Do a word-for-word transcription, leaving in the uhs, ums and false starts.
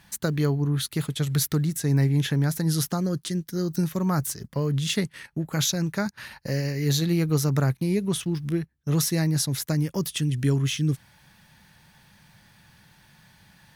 miasta białoruskie, chociażby stolice i największe miasta, nie zostaną odcięte od informacji. Bo dzisiaj Łukaszenka, jeżeli jego zabraknie, jego służby, Rosjanie są w stanie odciąć Białorusinów